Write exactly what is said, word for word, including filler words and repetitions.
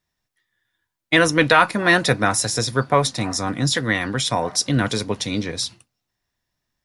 It has been documented that successive repostings on Instagram results in noticeable changes.